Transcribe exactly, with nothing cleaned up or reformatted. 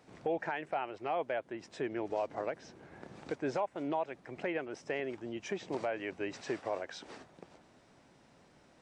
All cane farmers know about these two meal byproducts, but there's often not a complete understanding of the nutritional value of these two products.